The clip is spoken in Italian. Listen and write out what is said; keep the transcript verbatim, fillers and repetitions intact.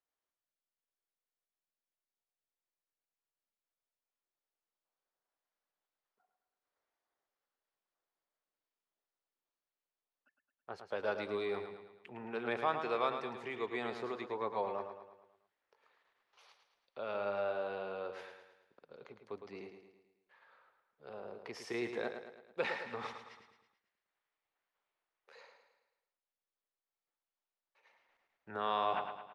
Aspetta, dico io. Un elefante davanti a un frigo pieno solo di Coca-Cola. Uh, che può dire? Uh, che sete? Beh, no. No.